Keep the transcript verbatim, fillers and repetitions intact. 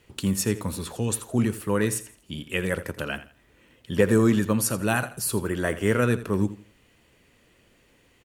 quince con sus hosts Julio Flores y Edgar Catalán. El día de hoy les vamos a hablar sobre la guerra de productos